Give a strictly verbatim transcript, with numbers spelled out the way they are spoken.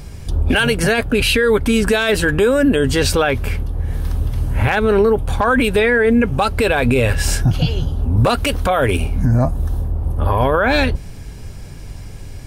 Not exactly sure what these guys are doing. They're just like having a little party there in the bucket, I guess. Okay. Bucket party. Yeah. All right.